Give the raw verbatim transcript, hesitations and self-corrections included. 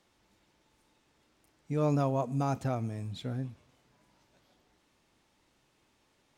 You all know what mata means, right?